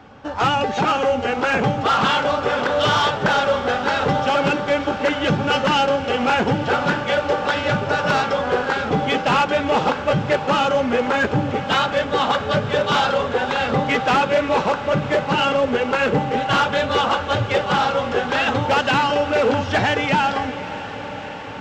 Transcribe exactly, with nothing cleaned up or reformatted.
आबशारों में मैं हूँ, पहाड़ों में हूँ, आबशारों में मैं हूँ, चमन के मुकय्यफ नज़ारों में मैं हूँ, चमन के मुकय्यफ नज़ारों में मैं हूँ, किताबे मोहब्बत के पारों में मैं हूँ, किताबे मोहब्बत के पारों में मैं हूँ, किताबे मोहब्बत के पारों में मैं हूँ, किताबे मोहब्बत के पारों में मैं हूँ, गदाओं में हूँ शहरियारों